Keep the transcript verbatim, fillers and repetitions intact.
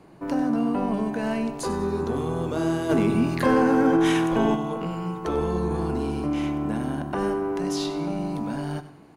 たのがいつの間にか本当になってしまう